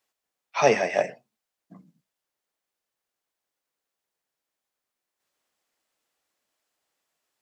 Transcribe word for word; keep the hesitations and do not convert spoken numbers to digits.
はいはいはい。